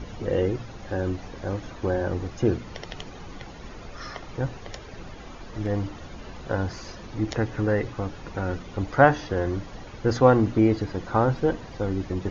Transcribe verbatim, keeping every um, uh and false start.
Okay, times L squared over two. Yeah, and then as you calculate for uh, compression, this one B is just a constant, so you can just